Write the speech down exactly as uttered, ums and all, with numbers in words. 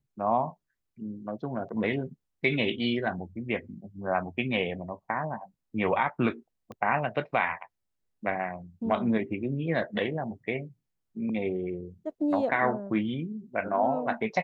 đó. Ừ, nói chung là cái đấy, cái nghề y là một cái việc, là một cái nghề mà nó khá là nhiều áp lực, khá là vất vả. Và mọi Ừ. người thì cứ nghĩ là đấy là một cái nghề Trách nó nhiệm cao mà. quý và Đúng nó là rồi. cái trách